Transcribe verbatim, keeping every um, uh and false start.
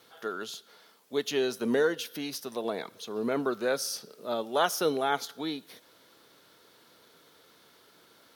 which is the marriage feast of the Lamb. So remember this uh, lesson last week